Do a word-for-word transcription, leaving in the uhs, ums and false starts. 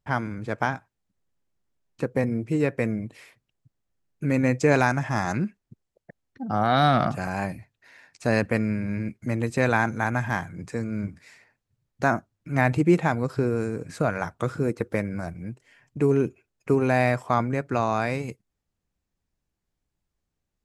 ทำใช่ปะจะเป็นพี่จะเป็นเมเนเจอร์ร้านอาหารอ่าใช่จะเป็นเมเนเจอร์ร้านร้านอาหารซึ่งตั้งงานที่พี่ทำก็คือส่วนหลักก็คือจะเป็นเหมือนดูดูแลความเรียบร้อย